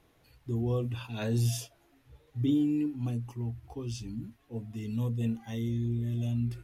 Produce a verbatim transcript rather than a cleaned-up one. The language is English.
The world has been a microcosm of the Northern Ireland